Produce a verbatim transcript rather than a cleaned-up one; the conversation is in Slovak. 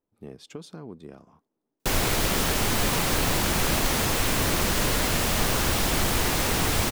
Dnes, čo sa udialo?